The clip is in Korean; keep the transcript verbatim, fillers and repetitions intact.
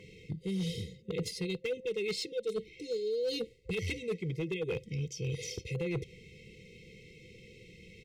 제가 땅바닥에 심어져서 꾹 박히는 느낌이 들더라고요. 알지, 알지. 바닥에